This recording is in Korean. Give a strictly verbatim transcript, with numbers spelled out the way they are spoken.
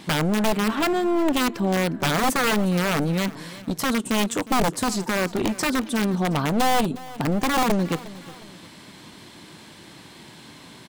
마무리를 하는 게 더 나은 상황이에요? 아니면 이 차 접종이 조금 늦춰지더라도 일 차 접종을 더 많이 만들어 놓는 게